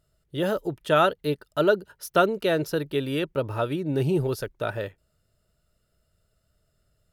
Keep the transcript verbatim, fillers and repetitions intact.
यह उपचार एक अलग स्तन कैंसर के लिए प्रभावी नहीं हो सकता है।